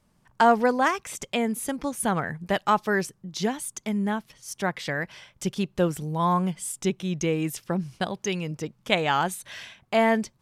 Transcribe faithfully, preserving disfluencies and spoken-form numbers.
A relaxed and simple summer that offers just enough structure to keep those long, sticky days from melting into chaos, and